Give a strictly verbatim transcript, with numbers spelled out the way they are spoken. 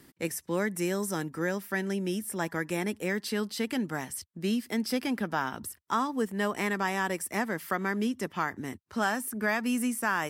Explore deals on grill-friendly meats like organic air-chilled chicken breast, beef, and chicken kebabs, all with no antibiotics ever from our meat department. Plus, grab easy sides